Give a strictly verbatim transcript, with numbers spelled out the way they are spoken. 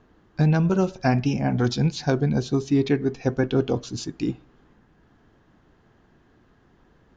A number of anti-androgens have been associated with hepatotoxicity.